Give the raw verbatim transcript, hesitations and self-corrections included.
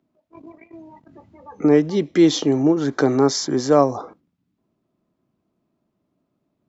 найди песню музыка нас связала